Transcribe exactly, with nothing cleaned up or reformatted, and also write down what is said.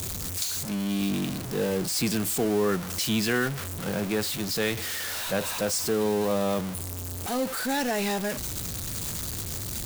the the season four teaser, I guess you can say. That's that's still. Um, oh crud! I haven't.